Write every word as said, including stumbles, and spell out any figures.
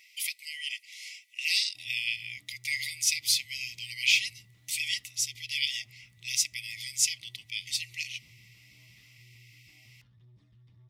En fait, là où il est. Là, euh, quand t'as grain de sable dans la machine, très vite, ça peut dérailler. Là, c'est pas un grain de sable dont on parle, c'est une plage.